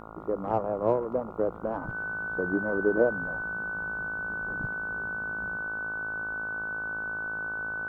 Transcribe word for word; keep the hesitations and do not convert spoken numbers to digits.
He said, I'll have all the Democrats down. He said, you never did have them there.